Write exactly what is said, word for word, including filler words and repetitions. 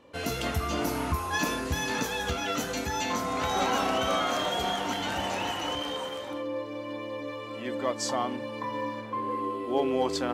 You've got sun, warm water,